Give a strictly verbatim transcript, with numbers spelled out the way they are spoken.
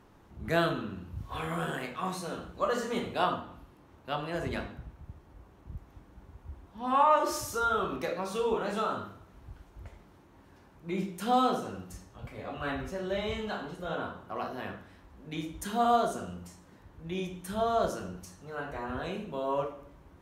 Gum. Alright, awesome. What does it mean? Gum. Gum nghĩa là gì nhỉ? Awesome. Kẹo cao su. Nice one. Detergent. Ok, ông này mình sẽ lên giọng chữ tơ nào. Đọc lại thế nào. Detergent. Detergent nghĩa là cái bột